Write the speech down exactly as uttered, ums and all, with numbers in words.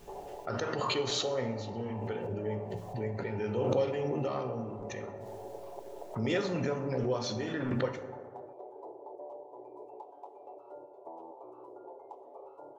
Até porque os sonhos do, empre... do, do empreendedor podem mudar ao longo do tempo. Mesmo dentro do negócio dele, ele pode